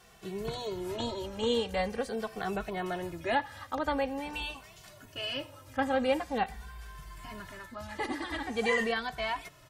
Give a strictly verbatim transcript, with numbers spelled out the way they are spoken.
Ini, ini, ini. Dan terus untuk nambah kenyamanan juga, aku tambahin ini nih. Oke. Okay. Kerasa lebih enak nggak? Enak-enak banget. Jadi lebih hangat ya.